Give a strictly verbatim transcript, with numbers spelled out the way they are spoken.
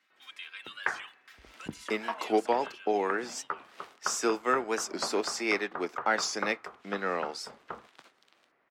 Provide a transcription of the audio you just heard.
In cobalt ores, silver was associated with arsenic minerals.